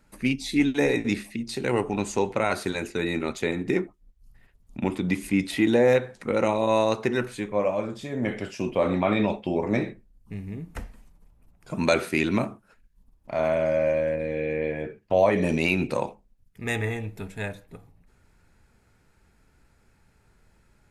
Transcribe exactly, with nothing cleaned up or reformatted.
Difficile, difficile, qualcuno sopra Silenzio degli Innocenti. Molto difficile, però thriller psicologici mi è piaciuto Animali Notturni, Mhm. che è un bel film. Eh, poi Memento. Memento, certo.